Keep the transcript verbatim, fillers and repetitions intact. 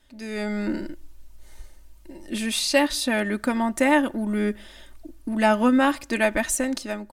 De... Je cherche le commentaire ou, le... ou la remarque de la personne qui va me